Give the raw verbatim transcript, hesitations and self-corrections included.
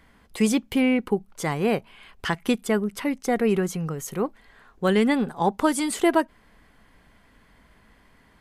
뒤집힐 복자에 바퀴자국 철자로 이루어진 것으로 원래는 엎어진 수레바퀴